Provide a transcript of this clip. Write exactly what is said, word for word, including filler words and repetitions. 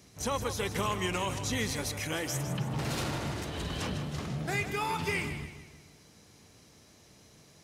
Tough as they come, you know. Jesus Christ. Hey, doggy!